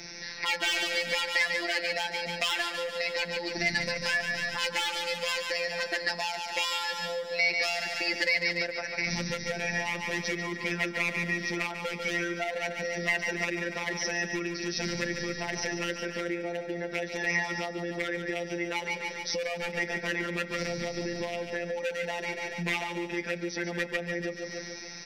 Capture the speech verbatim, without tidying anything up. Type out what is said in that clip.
दूसरे नंबर पर आजादी की बॉल से हसन नवाज पास नोट लेकर तीसरे नंबर पर के हल्का में सुराग में खेल सरकारी नताज से पुलिस स्टेशन नंबर एक सौ अट्ठाईस से सरकारी वाला तीन नताज रहे हैं आजाद उम्मीदवार इम्तियाज अली लाली सोलह वोट लेकर पहले नंबर पर आजाद उम्मीदवार तैमूर अली लाली बारह वोट लेकर दूसरे नंबर पर है जब